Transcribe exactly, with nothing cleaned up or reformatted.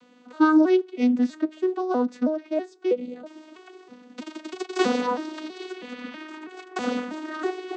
A link in description below to his video.